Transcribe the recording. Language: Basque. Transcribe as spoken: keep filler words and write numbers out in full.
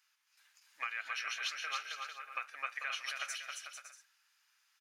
Maria Jesus Esteban, matematika sustatzen.